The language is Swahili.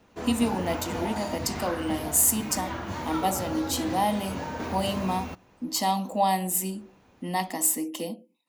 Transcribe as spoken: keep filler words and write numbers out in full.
Hivyo unatiririka katika wilaya sita ambazo ni Chivale, Hoima, Nchankwanzi na Kaseke